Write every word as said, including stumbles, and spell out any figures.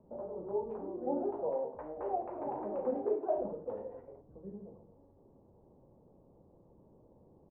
本当ですか？これ繰り返すんですか？飛べるのかな？